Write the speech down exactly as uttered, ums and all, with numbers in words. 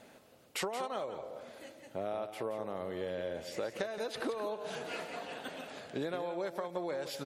Toronto. Ah, Toronto, yes. Okay, that's cool. You know, we're from the West.